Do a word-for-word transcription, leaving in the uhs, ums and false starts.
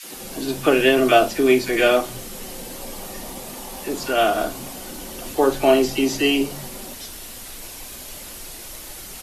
I just put it in about two weeks ago. It's uh, four twenty C C.